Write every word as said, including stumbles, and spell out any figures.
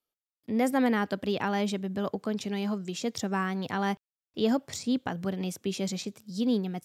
Neznamená to prý ale, že by bylo ukončeno jeho vyšetřování, ale jeho případ bude nejspíše řešit jiný německý